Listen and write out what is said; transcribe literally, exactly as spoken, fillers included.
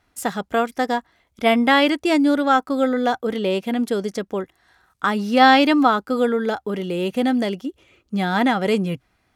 സഹപ്രവർത്തക രണ്ടായിരത്തി അഞ്ഞൂറ് വാക്കുകളുള്ള ഒരു ലേഖനം ചോദിച്ചപ്പോൾ അയ്യായിരം വാക്കുകളുള്ള ഒരു ലേഖനം നൽകി ഞാൻ അവരെ ഞെട്ടിച്ചു.